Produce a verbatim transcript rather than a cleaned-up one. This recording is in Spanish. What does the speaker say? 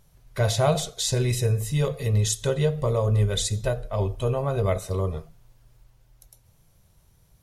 Casals se licenció en Historia por la Universitat Autònoma de Barcelona.